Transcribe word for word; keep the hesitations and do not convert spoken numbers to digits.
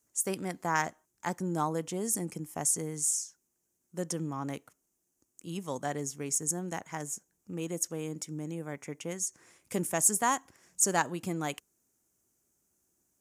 statement that acknowledges and confesses the demonic evil that is racism that has made its way into many of our churches, confesses that so that we can like